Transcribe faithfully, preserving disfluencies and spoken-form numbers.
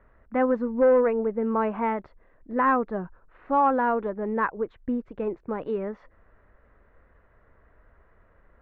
There was a roaring within my head, louder, far louder than that which beat against my ears.